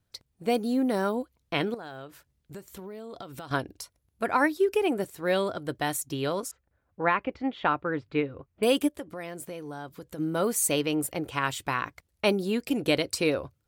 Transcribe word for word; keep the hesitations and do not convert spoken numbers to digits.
then you know and love the thrill of the hunt. But are you getting the thrill of the best deals? Rakuten shoppers do. They get the brands they love with the most savings and cash back. And you can get it too.